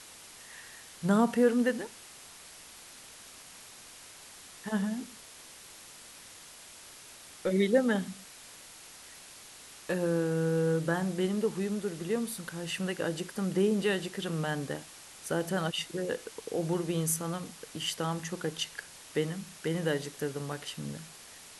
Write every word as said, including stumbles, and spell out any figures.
Ne yapıyorum dedin? Hı hı. Öyle mi? Ee, ben benim de huyumdur biliyor musun? Karşımdaki acıktım deyince acıkırım ben de. Zaten aşırı obur bir insanım. İştahım çok açık benim. Beni de acıktırdın bak şimdi.